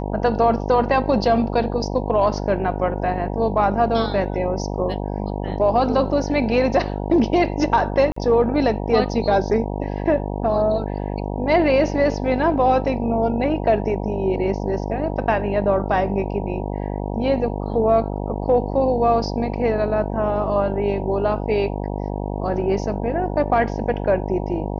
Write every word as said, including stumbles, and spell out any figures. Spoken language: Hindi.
मतलब दौड़ते दौड़ते आपको जंप करके उसको क्रॉस करना पड़ता है, तो वो बाधा दौड़ हाँ, कहते हैं उसको। तो बहुत लोग तो उसमें गिर जा गिर जाते हैं, चोट भी लगती है अच्छी खासी। हाँ, मैं रेस वेस में ना बहुत इग्नोर नहीं करती थी, ये रेस वेस का पता नहीं है दौड़ पाएंगे कि नहीं। ये जो हुआ खो खो हुआ उसमें खेला था, और ये गोला फेंक और ये सब में ना मैं पार्टिसिपेट करती थी।